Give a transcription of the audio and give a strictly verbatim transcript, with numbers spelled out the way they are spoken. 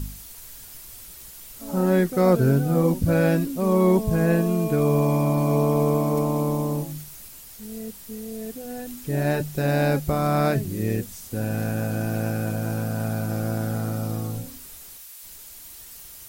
I've got an open, open door. It didn't get there by itself.